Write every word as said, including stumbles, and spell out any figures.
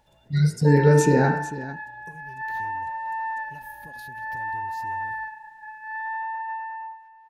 C'est l'océan, océan. Oemenkrill, la force vitale de l'océan.